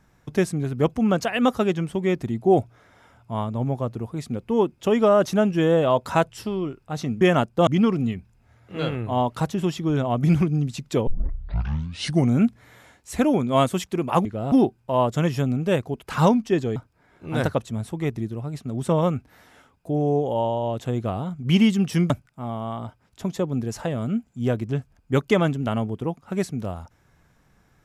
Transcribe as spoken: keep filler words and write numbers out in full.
못했습니다. 그래서 몇 분만 짤막하게 좀 소개해드리고 어, 넘어가도록 하겠습니다. 또 저희가 지난주에 어, 가출하신 해놨던 민호루님 음. 어, 가출 소식을 어, 민호루님이 직접 시고는 새로운 어, 소식들을 마구 어, 전해주셨는데 그것도 다음 주에 저희 네. 안타깝지만 소개해드리도록 하겠습니다. 우선 그 어, 저희가 미리 좀 준비한 어, 청취자분들의 사연 이야기들 몇 개만 좀 나눠보도록 하겠습니다.